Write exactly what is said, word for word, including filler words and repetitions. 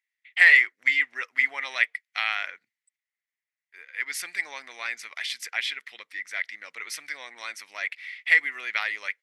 hey, we re- we want to like uh it was something along the lines of I should I should have pulled up the exact email, but it was something along the lines of like, "Hey, we really value like